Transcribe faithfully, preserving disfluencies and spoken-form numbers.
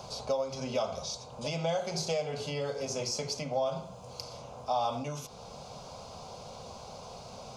going to the youngest. The American standard here is a sixty-one. Um, new